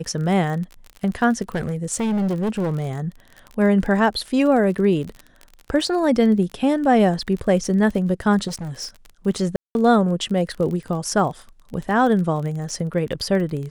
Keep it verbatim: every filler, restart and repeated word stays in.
makes a man, and consequently the same individual man, wherein perhaps few are agreed, personal identity can by us be placed in nothing but consciousness, which is that alone which makes what we call self, without involving us in great absurdities.